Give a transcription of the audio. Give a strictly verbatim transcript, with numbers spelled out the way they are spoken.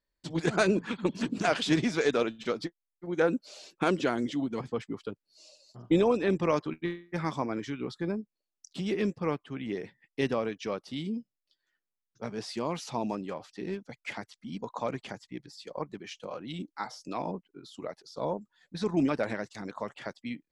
بودن، نقش‌ریز و اداره‌جاتی بودن، هم جنگجو بود وقتی باش میافتاد. اینا اون امپراتوری هخامنشی رو درست کردن که یه امپراتوری اداره‌جاتی و بسیار سامان یافته و کتبی، با کار کتبی بسیار، نوشتاری، اسناد، صورت حساب، مثل رومی‌ها در حقیقت که همه کار کتبی